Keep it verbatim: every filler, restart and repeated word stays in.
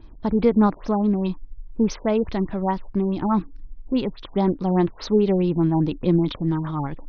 but he did not slay me. He saved and caressed me. Oh, he is gentler and sweeter even than the image in my heart.